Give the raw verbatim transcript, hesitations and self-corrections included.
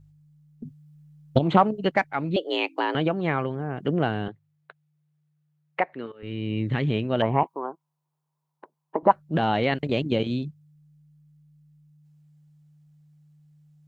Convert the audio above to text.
Ổng sống với cái cách ổng viết nhạc là nó giống nhau luôn á, đúng là cách người thể hiện qua lời hát luôn á. Nó chắc đời anh nó giản dị.